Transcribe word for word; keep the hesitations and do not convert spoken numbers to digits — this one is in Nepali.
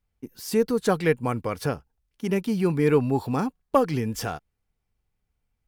सेतो चकलेट मन पर्छ किनकि यो मेरो मुखमा पग्लिन्छ।